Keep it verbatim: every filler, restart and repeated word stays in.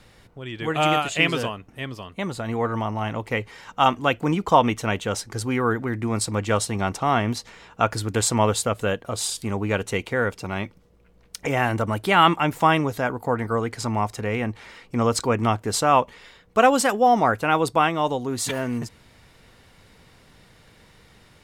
What do you do? Where did you uh, get the shoes? Amazon. At? Amazon. Amazon. You order them online. Okay. Um, like when you called me tonight, Justin, because we were we were doing some adjusting on times, because uh, there's some other stuff that us, you know, we got to take care of tonight. And I'm like, yeah, I'm I'm fine with that recording early because I'm off today, and you know, let's go ahead and knock this out. But I was at Walmart and I was buying all the loose ends.